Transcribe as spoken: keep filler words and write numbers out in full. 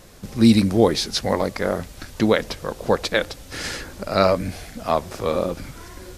leading voice. It's more like a duet or quartet um, of uh,